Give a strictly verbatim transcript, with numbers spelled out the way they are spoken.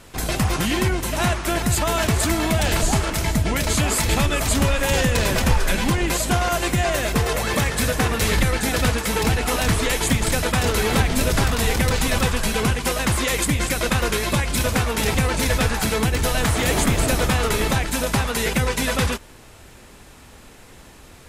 You've had the time to rest, which is coming to an end, and we start again. Back to the family, a guaranteed emergency, the radical M C H V's got the melody. Back to the family, a guaranteed emergency, the radical M C H V's got the melody. Back to the family, a guaranteed emergency, the radical M C H V's got the melody. Back to the family, a guaranteed emergency.